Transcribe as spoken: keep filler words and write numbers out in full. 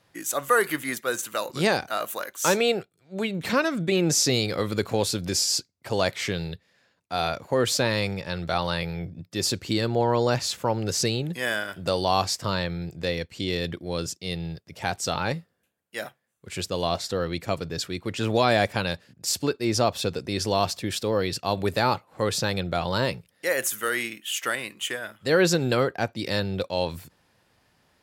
I'm very confused by this development, yeah. uh, Flex. I mean, we've kind of been seeing over the course of this collection, uh, Hwoarang and Balang disappear more or less from the scene. Yeah. The last time they appeared was in The Cat's Eye. Yeah. Which is the last story we covered this week, which is why I kind of split these up so that these last two stories are without Hwoarang and Balang. Yeah, it's very strange, yeah. There is a note at the end of